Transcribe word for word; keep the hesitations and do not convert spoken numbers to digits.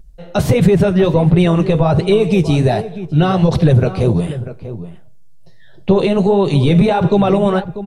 अस्सी फीसद जो कंपनियां उनके पास एक ही चीज है, नाम मुख्तलिफ रखे हुए हैं। तो इनको ये भी आपको मालूम होना